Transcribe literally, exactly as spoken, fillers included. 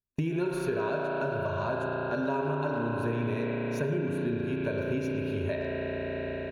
دینر سراج الوہاج علامہ المنذری نے صحیح مسلم کی تلخیص لکھی ہے۔